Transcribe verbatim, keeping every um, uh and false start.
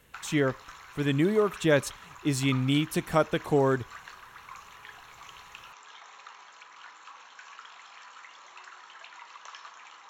this year for the New York Jets is you need to cut the cord.